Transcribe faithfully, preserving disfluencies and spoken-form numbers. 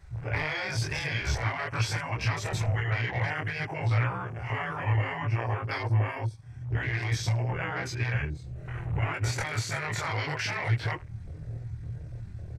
As is, however, some adjustments will be made. We'll have vehicles that are higher on the mileage, one hundred thousand miles. They're usually sold as is. But instead of setting to auction, we took